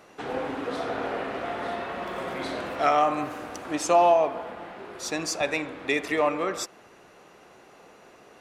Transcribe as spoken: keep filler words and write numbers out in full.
Um, we saw since I think day three onwards,